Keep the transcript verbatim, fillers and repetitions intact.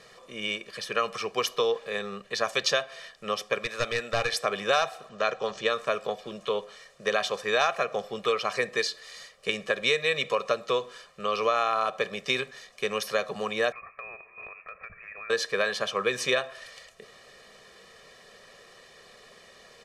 y gestionar un presupuesto en esa fecha nos permite también dar estabilidad, dar confianza al conjunto de la sociedad, al conjunto de los agentes que intervienen y, por tanto, nos va a permitir que nuestra comunidad que dan esa solvencia